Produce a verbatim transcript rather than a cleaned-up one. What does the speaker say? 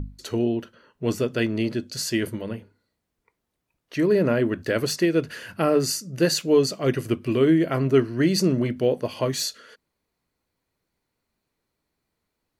told was that they needed to save money. Julie and I were devastated, as this was out of the blue and the reason we bought the house